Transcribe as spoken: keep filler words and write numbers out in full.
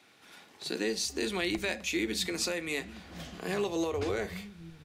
So there's there's my evap tube. It's going to save me a, a hell of a lot of work.